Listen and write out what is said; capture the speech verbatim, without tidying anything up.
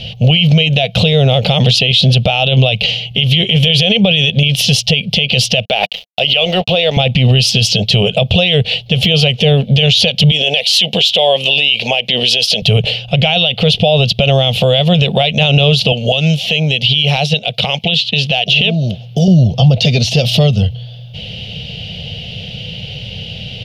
We've made that clear in our conversations about him. Like, if you if there's anybody that needs to take take a step back, a younger player might be resistant to it. A player that feels like they're they're set to be the next superstar of the league might be resistant to it. A guy like Chris Paul that's been around forever, that right now knows the one thing that he hasn't accomplished is that chip. Ooh, ooh I'm gonna take it a step further.